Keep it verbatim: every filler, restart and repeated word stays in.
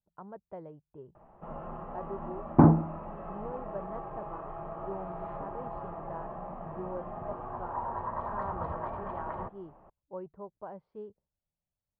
ꯑꯃꯠꯇ ꯂꯩꯇꯦ꯫ ꯑꯗꯨꯕꯨ ꯃꯤꯑꯣꯏꯕ ꯅꯠꯇꯕ ꯌꯣꯡꯒꯤ ꯁꯥꯒꯩꯁꯤꯡꯗ ꯗꯣꯁ ꯀꯠꯄ ꯁꯥ ꯂꯩꯔꯛꯄ ꯌꯥꯕꯒꯤ ꯑꯣꯏꯊꯣꯛꯄ ꯑꯁꯤ